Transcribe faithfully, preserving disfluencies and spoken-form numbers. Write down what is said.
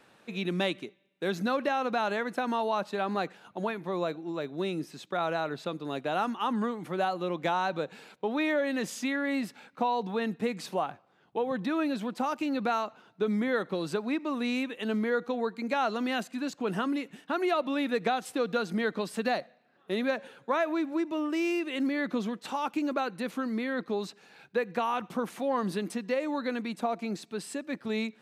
to make it. There's no doubt about it. Every time I watch it, I'm like, I'm waiting for like like wings to sprout out or something like that. I'm I'm rooting for that little guy. But but we are in a series called When Pigs Fly. What we're doing is we're talking about the miracles, that we believe in a miracle working God. Let me ask you this, Quinn. How many how many of y'all believe that God still does miracles today? Anybody? Right? We we believe in miracles. We're talking about different miracles that God performs. And today we're going to be talking specifically